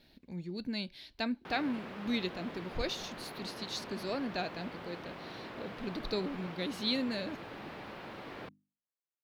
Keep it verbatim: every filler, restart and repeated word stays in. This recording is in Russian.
уютный. Там, там были, там ты выходишь чуть из туристической зоны, да, там какой-то продуктовый магазин,